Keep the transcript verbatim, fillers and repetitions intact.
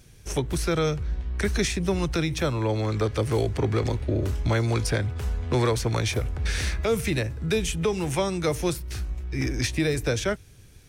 făcuseră, cred că și domnul Tăricianu la un moment dat avea o problemă cu mai mulți ani. Nu vreau să mă înșel. În fine, deci domnul Vang a fost, știrea este așa,